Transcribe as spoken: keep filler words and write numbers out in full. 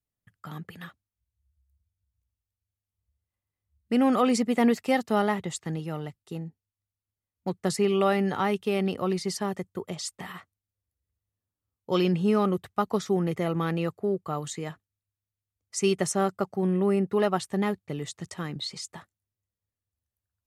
kirkkaampina. Minun olisi pitänyt kertoa lähdöstäni jollekin, mutta silloin aikeeni olisi saatettu estää. Olin hionut pakosuunnitelmaani jo kuukausia, siitä saakka kun luin tulevasta näyttelystä Timesista.